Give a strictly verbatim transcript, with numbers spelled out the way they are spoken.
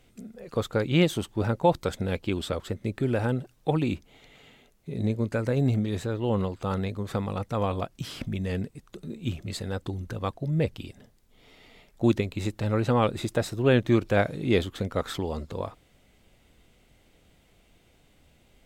koska Jeesus, kun hän kohtasi nämä kiusaukset, niin kyllä hän oli niin kuin tältä inhimilliseltä luonnoltaan niin kuin samalla tavalla ihminen, ihmisenä tunteva kuin mekin. Kuitenkin sitten hän oli samalla, siis tässä tulee nyt juuri tämä Jeesuksen kaksi luontoa.